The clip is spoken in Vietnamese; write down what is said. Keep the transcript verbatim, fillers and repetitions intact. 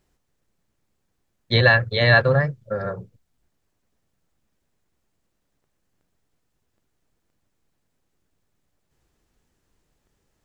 Vậy là vậy là tôi thấy ờ,